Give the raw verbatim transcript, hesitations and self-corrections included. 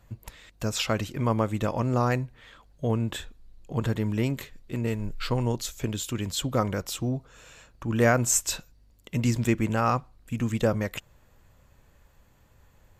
Das schalte ich immer mal wieder online und unter dem Link in den Shownotes findest du den Zugang dazu. Du lernst in diesem Webinar, wie du wieder mehr